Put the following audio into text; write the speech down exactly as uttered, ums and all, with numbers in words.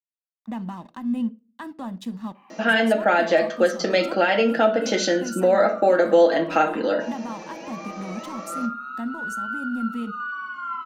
Đảm bảo an ninh, an toàn trường học. Behind the project was to make gliding competitions more affordable and popular. Đảm bảo an toàn tuyệt đối cho học sinh, cán bộ, giáo viên, nhân viên.